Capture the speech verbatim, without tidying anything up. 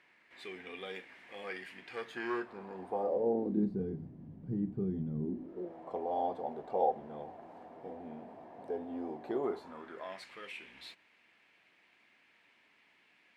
So, you know, like, uh, if you touch it and then you find, oh, there's a paper, you know, collage on the top, you know, and then you're curious, you know, to ask questions.